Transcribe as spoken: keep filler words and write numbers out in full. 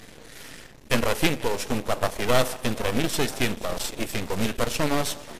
En recintos con capacidad entre mil seiscientas y cinco mil personas